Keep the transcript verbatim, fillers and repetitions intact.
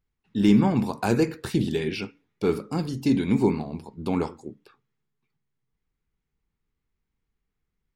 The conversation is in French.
Les membres avec privilèges peuvent inviter de nouveaux membres dans leur groupe.